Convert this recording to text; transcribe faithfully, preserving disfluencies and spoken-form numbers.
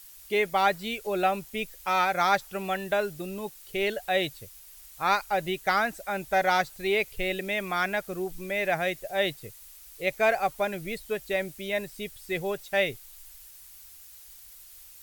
मुक्केबाजी ओलम्पिक आ राष्ट्रमंडल दुनुक खेल अछि आ अधिकांश अन्तर्राष्ट्रीय खेलमे मानक रूपमे रहैत अछि, एकर अपन विश्व चैम्पियनशिप सेहो छै।